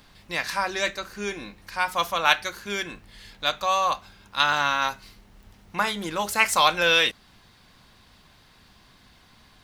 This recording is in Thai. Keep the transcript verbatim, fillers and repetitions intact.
เนี่ยค่าเลือดก็ขึ้นค่าฟอสฟอรัสก็ขึ้นแล้วก็ไม่มีโรคแทรกซ้อนเลย